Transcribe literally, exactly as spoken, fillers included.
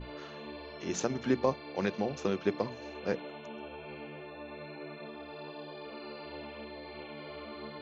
Et ça me plaît pas, honnêtement, ça me plaît pas. Ouais.